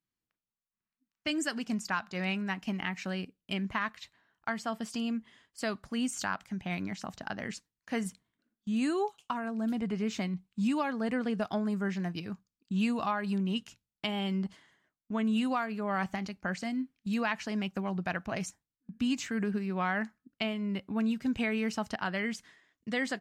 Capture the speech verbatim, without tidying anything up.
things that we can stop doing that can actually impact our self-esteem. So please stop comparing yourself to others, because you are a limited edition. You are literally the only version of you. You are unique. And when you are your authentic person, you actually make the world a better place. Be true to who you are. And when you compare yourself to others, there's a